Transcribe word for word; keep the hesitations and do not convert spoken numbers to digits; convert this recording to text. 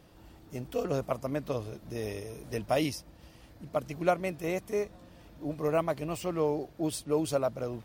en todos los departamentos de, del país, y particularmente este, un programa que no solo us, lo usa la,